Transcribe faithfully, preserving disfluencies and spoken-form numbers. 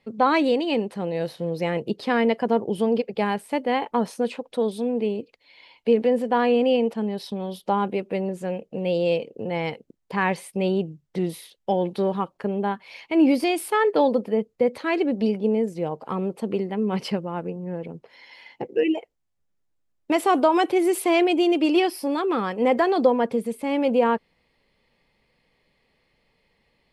Daha yeni yeni tanıyorsunuz, yani iki ay ne kadar uzun gibi gelse de aslında çok da uzun değil. Birbirinizi daha yeni yeni tanıyorsunuz. Daha birbirinizin neyi ne ters, neyi düz olduğu hakkında. Hani yüzeysel de oldu, de- detaylı bir bilginiz yok. Anlatabildim mi acaba, bilmiyorum. Böyle mesela domatesi sevmediğini biliyorsun ama neden o domatesi sevmediği